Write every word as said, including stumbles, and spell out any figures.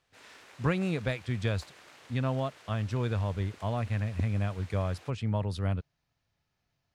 bringing it back to just, you know what, I enjoy the hobby. I like hanging out with guys, pushing models around it.